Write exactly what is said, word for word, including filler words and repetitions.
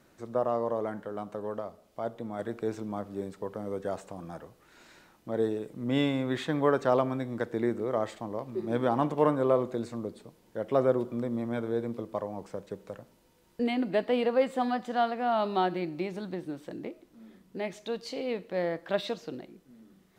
సిద్ధారాఘవరావు లాంటి వాళ్ళంతా కూడా పార్టీ మారి కేసులు మాఫీ చేయించుకోవటం ఏదో చేస్తూ ఉన్నారు. మరి మీ విషయం కూడా చాలామందికి ఇంకా తెలియదు రాష్ట్రంలో. మేబీ అనంతపురం జిల్లాలో తెలిసి ఉండొచ్చు. ఎట్లా జరుగుతుంది మీ మీద వేధింపుల పర్వం ఒకసారి చెప్తారా? నేను గత ఇరవై సంవత్సరాలుగా మాది డీజిల్ బిజినెస్ అండి. నెక్స్ట్ వచ్చి క్రషర్స్ ఉన్నాయి.